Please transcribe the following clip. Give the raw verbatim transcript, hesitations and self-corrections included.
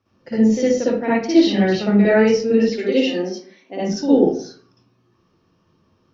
consists of practitioners from various Buddhist traditions and schools.